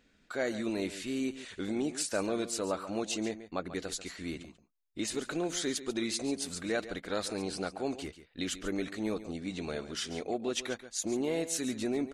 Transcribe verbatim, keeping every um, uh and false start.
К юной феи вмиг становятся лохмотьями макбетовских ведьм. И сверкнувший из-под ресниц взгляд прекрасной незнакомки, лишь промелькнет невидимое в вышине облачко, сменяется ледяным